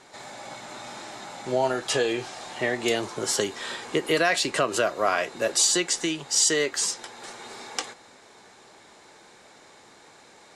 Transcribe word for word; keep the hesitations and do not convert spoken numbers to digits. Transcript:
one or two. Here again, let's see. It, it actually comes out right. That's sixty-six